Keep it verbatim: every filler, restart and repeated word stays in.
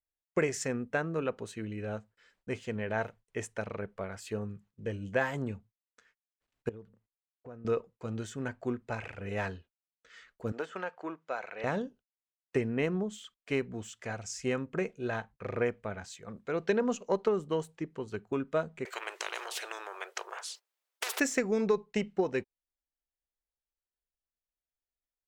presentando la posibilidad de generar esta reparación del daño. Pero cuando, cuando es una culpa real, cuando es una culpa real, tenemos que buscar siempre la reparación. Pero tenemos otros dos tipos de culpa que comentaremos en un momento más. Este segundo tipo de